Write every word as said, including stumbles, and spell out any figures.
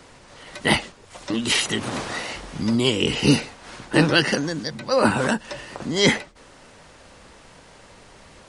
Nee, wat kan het worden? Nee.